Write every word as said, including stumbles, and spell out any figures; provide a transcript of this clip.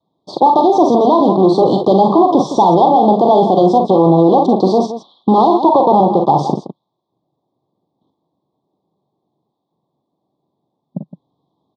o parece similar incluso, y tenés como que saber realmente la diferencia entre uno y el otro. Entonces, no es poco común que pase.